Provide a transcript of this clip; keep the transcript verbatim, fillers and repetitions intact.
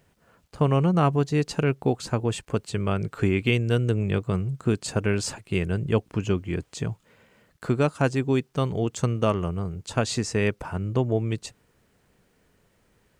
터너는 아버지의 차를 꼭 사고 싶었지만 그에게 있는 능력은 그 차를 사기에는 역부족이었지요. 그가 가지고 있던 오천 달러는 차 시세의 반도 못 미친